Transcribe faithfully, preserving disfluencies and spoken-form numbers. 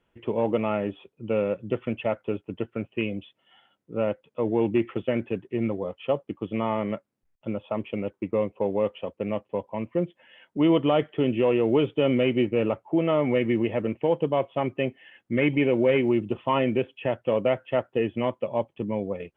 to organize the different chapters, the different themes that uh, will be presented in the workshop, because now I'm an assumption that we're going for a workshop and not for a conference. We would like to enjoy your wisdom, maybe the lacuna, maybe we haven't thought about something, maybe the way we've defined this chapter or that chapter is not the optimal way.